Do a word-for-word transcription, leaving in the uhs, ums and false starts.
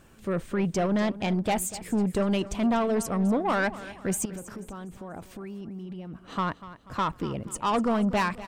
for a free donut, and guests who donate ten dollars or more receive a coupon for a free medium hot coffee. And it's all going back